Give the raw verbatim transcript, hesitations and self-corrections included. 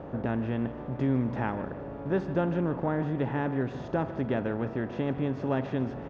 Dungeon Doom Tower. This dungeon requires you to have your stuff together with your champion selections